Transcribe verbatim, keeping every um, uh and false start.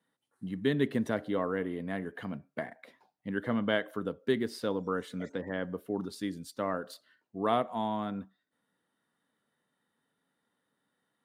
You've been to Kentucky already, and now you're coming back. And you're coming back for the biggest celebration that they have before the season starts, right on